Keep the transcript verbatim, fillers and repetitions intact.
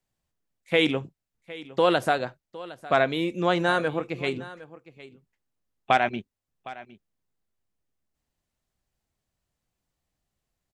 Halo, toda la saga. Para mí no hay nada mejor que Halo. Para mí, para mí.